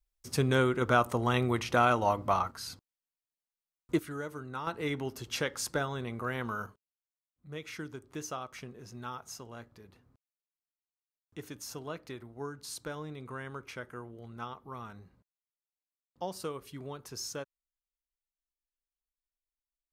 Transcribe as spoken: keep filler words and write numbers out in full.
to note about the language dialog box. If you're ever not able to check spelling and grammar, make sure that this option is not selected. If it's selected, Word's spelling and grammar checker will not run. Also, if you want to set